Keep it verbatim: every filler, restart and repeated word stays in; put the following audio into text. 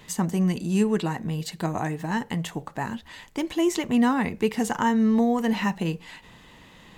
something that you would like me to go over and talk about, then please let me know, because I'm more than happy